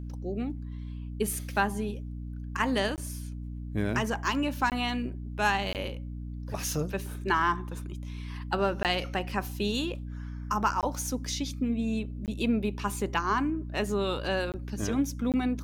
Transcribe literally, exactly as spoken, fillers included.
Drogen ist quasi alles. Ja. Also angefangen bei Wasser? Bei, na, das nicht. Aber bei, bei Kaffee, aber auch so Geschichten wie, wie eben wie Passedan, also äh, Passionsblumen, ja.